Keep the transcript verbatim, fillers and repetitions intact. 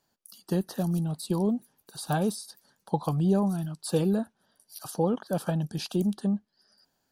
Die Determination, das heißt Programmierung einer Zelle, erfolgt auf einem bestimmten